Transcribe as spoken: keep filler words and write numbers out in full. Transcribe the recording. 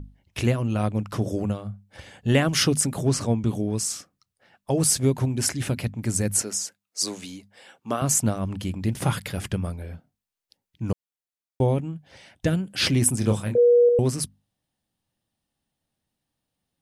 Kläranlagen und Corona, Lärmschutz in Großraumbüros, Auswirkungen des Lieferkettengesetzes sowie Maßnahmen gegen den Fachkräftemangel. Neu worden? Dann schließen Sie doch ein großes